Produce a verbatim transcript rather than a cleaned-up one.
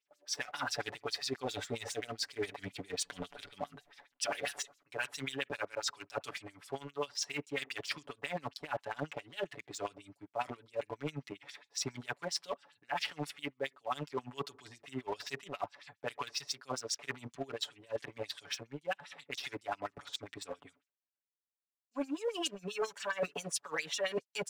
Se, ah, se avete qualsiasi cosa su Instagram scrivetemi che vi rispondo a tutte le domande. Ciao ragazzi, grazie mille per aver ascoltato fino in fondo. Se ti è piaciuto, dai un'occhiata anche agli altri episodi in cui parlo di argomenti simili a questo, lascia un feedback o anche un voto positivo se ti va. Per qualsiasi cosa scrivi pure sugli altri miei social media e ci vediamo al prossimo episodio. When you need mealtime inspiration, it's